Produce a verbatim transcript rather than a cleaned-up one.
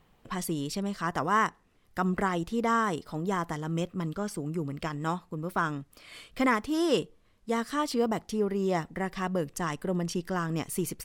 ภาษีใช่ไหมคะแต่ว่ากำไรที่ได้ของยาแต่ละเม็ดมันก็สูงอยู่เหมือนกันเนาะคุณผู้ฟังขณะที่ยาฆ่าเชื้อแบคทีเรียราคาเบิกจ่ายกรมบัญชีกลางเนี่ยสี่สิบ